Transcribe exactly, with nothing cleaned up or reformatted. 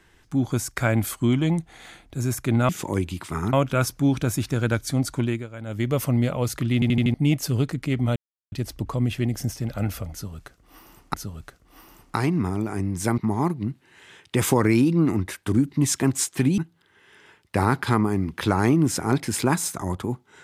Buches Kein Frühling. Das ist genau, genau das Buch, das sich der Redaktionskollege Rainer Weber von mir ausgeliehen und nie zurückgegeben hat. Jetzt bekomme ich wenigstens den Anfang zurück. zurück. Einmal ein Samstagmorgen, der vor Regen und Trübnis ganz trieb, da kam ein kleines, altes Lastauto